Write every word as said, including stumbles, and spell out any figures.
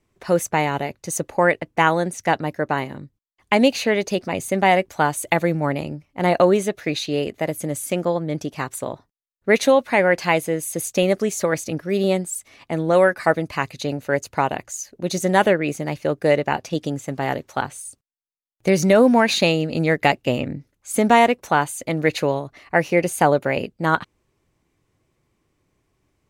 postbiotic to support a balanced gut microbiome. I make sure to take my Synbiotic Plus every morning, and I always appreciate that it's in a single minty capsule. Ritual prioritizes sustainably sourced ingredients and lower carbon packaging for its products, which is another reason I feel good about taking Synbiotic Plus. There's no more shame in your gut game. Synbiotic Plus and Ritual are here to celebrate, not